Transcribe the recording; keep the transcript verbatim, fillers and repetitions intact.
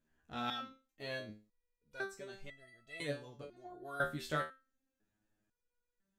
um, and that's going to hinder your data a little bit more. Where if you start